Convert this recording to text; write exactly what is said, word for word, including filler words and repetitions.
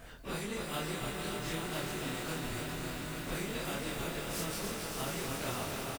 पहिले आर्यभट्ट जीवनाची लेखन पहिले आर्यभट्ट संस्कृत आर्यभट्ट